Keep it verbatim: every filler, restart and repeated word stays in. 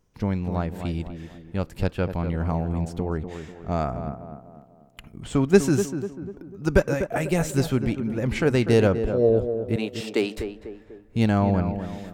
join the live feed. You'll have to catch up on your Halloween story. Uh, so this is the be- I guess this would be. I'm sure they did a poll in each state, you know, and